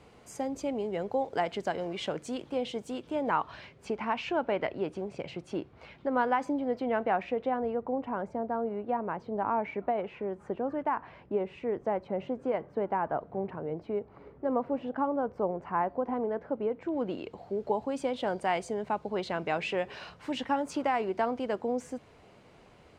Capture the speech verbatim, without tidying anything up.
三千名员工来制造用于手机、电视机、电脑、其他设备的液晶显示器。那么拉辛郡的郡长表示，这样的一个工厂相当于亚马逊的二十倍，是此州最大，也是在全世界最大的工厂园区。那么富士康的总裁郭台铭的特别助理胡国辉先生在新闻发布会上表示，富士康期待与当地的公司